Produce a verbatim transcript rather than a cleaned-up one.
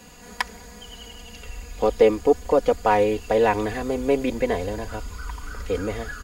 พอเต็มปุ๊บก็จะไปไปรังนะฮะไม่ไม่บินไปไหนแล้วนะครับเห็นไหมฮะ